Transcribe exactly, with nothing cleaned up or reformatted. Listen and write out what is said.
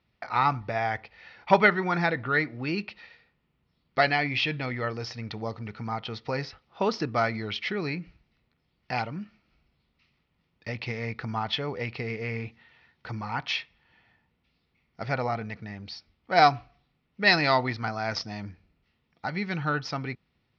I'm back. Hope everyone had a great week. By now you should know you are listening to Welcome to Camacho's Place, hosted by yours truly, Adam, aka Camacho, aka Camach. I've had a lot of nicknames. Well, mainly always my last name. I've even heard somebody